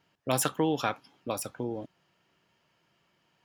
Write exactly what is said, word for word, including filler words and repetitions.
รอสักครู่ครับ รอสักครู่